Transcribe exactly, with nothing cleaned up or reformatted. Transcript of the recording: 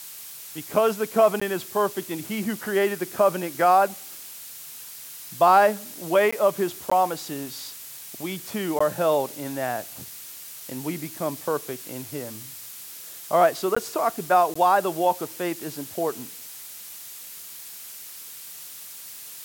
Because the covenant is perfect, and he who created the covenant, God, by way of his promises, we too are held in that, and we become perfect in him. All right, so let's talk about why the walk of faith is important.